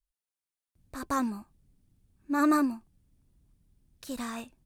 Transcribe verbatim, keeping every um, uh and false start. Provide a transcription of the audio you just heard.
パパもママも嫌い。